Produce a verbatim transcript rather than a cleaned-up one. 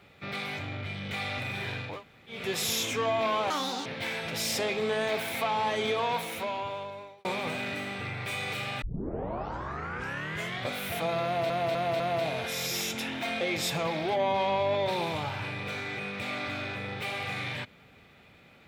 Destroy to signify your fall. But first is her wall.